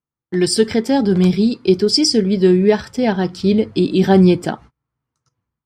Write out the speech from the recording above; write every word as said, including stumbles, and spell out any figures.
Le secrétaire de mairie est aussi celui de Huarte Arakil et Iranieta.